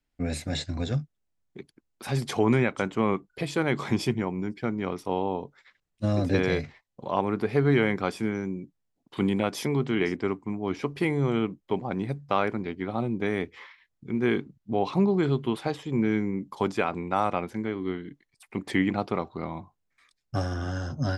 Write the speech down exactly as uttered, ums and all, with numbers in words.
말씀하시는 거죠? 사실 저는 약간 좀 패션에 관심이 없는 편이어서 아, 이제 네네. 아무래도 해외여행 가시는 분이나 친구들 얘기 들어보면 뭐 쇼핑을 또 많이 했다 이런 얘기를 하는데 근데 뭐 한국에서도 살 수 있는 거지 않나라는 생각을 좀 들긴 하더라고요. 아,